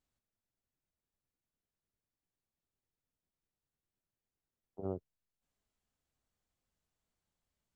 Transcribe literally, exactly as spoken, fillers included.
Evet.